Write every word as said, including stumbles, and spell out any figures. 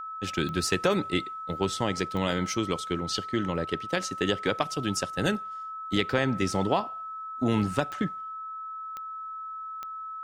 de, de cet homme, et on ressent exactement la même chose lorsque l'on circule dans la capitale, c'est-à-dire qu'à partir d'une certaine heure, il y a quand même des endroits où on ne va plus.